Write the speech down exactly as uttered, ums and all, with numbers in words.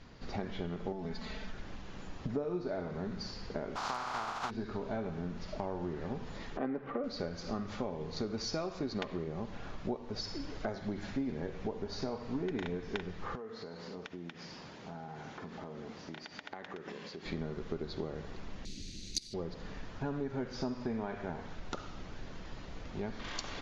tension, all this. Those elements, uh, physical elements, are real, and the process unfolds. So the self is not real. What the, as we feel it, what the self really is, is a process of these uh, components, these aggregates, if you know the Buddhist word. Words. How many have heard something like that? Yeah?